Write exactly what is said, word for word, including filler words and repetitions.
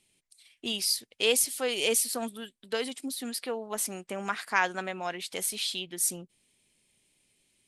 Isso. Esse foi, esses são os do- dois últimos filmes que eu, assim, tenho marcado na memória de ter assistido, assim.